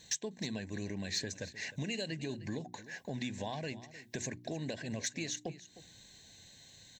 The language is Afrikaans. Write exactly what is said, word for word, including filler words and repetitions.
Stop nie, my broer en my suster. Moenie dat dit jou blok om die waarheid te verkondig en nog steeds op